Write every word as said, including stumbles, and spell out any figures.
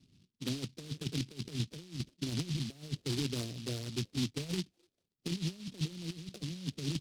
da resposta que ele fez aos três, na rede baixa ali da, da, do cemitério, ele vê um problema ali recorrente ali